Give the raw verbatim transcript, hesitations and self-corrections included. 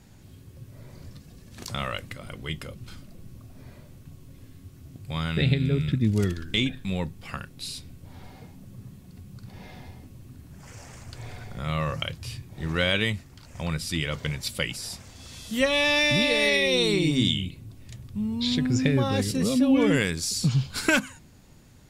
Alright, guy, wake up. One. Say hello to the world. Eight more parts. Alright. You ready? I want to see it up in its face. Yay! Yay! Shook his head like,